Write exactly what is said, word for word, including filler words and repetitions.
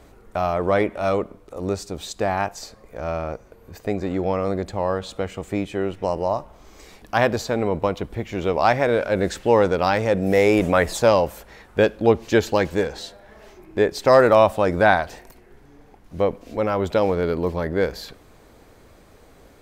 Uh, write out a list of stats, uh, things that you want on the guitar, special features, blah, blah. I had to send him a bunch of pictures of, I had a, an Explorer that I had made myself that looked just like this. It started off like that, but when I was done with it, it looked like this.